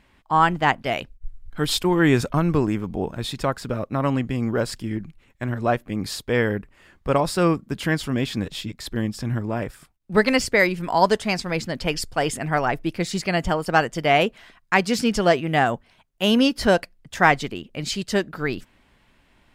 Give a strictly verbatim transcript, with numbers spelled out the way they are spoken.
on that day. Her story is unbelievable as she talks about not only being rescued and her life being spared, but also the transformation that she experienced in her life. We're going to spare you from all the transformation that takes place in her life because she's going to tell us about it today. I just need to let you know, Amy took tragedy and she took grief